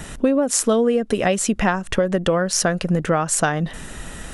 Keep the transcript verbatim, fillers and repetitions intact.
We went slowly up the icy path toward the door sunk in the draw sign.